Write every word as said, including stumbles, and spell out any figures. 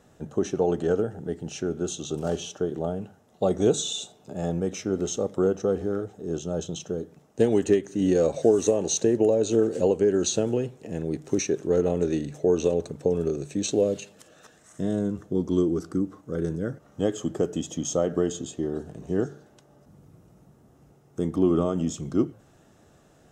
and push it all together, making sure this is a nice straight line like this, and make sure this upper edge right here is nice and straight. Then we take the uh, horizontal stabilizer elevator assembly and we push it right onto the horizontal component of the fuselage, and we'll glue it with goop right in there. Next we cut these two side braces here and here, then glue it on using goop.